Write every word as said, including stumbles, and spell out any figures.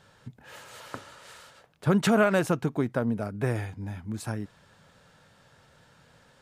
전철 안에서 듣고 있답니다. 네, 네, 무사히.